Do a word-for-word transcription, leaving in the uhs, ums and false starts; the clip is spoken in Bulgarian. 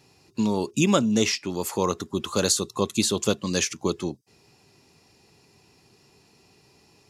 но има нещо в хората, които харесват котки, съответно нещо, което